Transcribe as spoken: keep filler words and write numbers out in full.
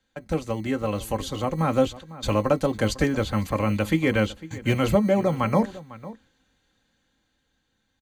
Actes del Dia de les Forces Armades, celebrat al Castell de Sant Ferran de Figueres, i on es van veure menors